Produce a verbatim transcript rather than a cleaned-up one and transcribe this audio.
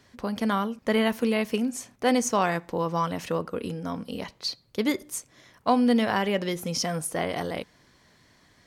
på en kanal där era följare finns, där ni svarar på vanliga frågor inom ert gebit. Om det nu är redovisningstjänster eller